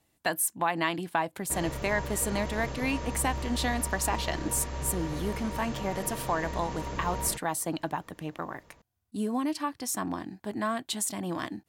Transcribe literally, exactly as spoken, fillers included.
That's why ninety-five percent of therapists in their directory accept insurance for sessions, so you can find care that's affordable without stressing about the paperwork. You want to talk to someone, but not just anyone.